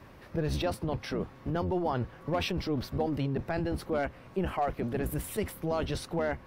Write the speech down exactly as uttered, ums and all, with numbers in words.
That is just not true. Number one, Russian troops bombed the Independence Square in Kharkiv. That is the sixth largest square